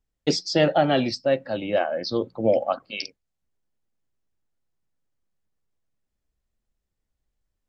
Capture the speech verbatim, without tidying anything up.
es ser analista de calidad. Eso como aquí.